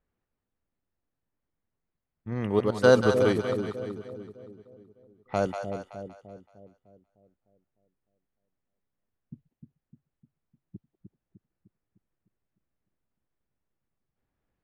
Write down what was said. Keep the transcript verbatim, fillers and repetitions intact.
مم. والرسائل بطريق. حلو.